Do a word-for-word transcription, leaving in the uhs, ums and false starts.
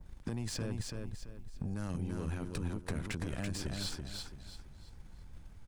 Then he said, now you will have to look after the answers.